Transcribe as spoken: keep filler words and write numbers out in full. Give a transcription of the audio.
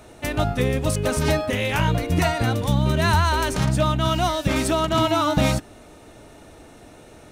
No te buscas quien te ama y te enamoras. Yo no lo di, yo no lo di.